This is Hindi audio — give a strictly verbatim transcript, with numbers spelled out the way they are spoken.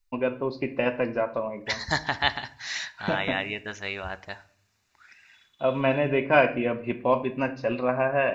मगर तो उसकी तह तक जाता हूँ एकदम। हाँ यार, ये तो सही बात है। अब मैंने देखा कि अब हिप हॉप इतना चल रहा है,